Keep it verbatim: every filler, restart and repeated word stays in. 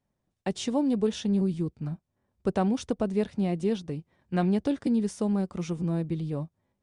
Отчего мне больше не уютно? Потому что под верхней одеждой на мне только невесомое кружевное белье,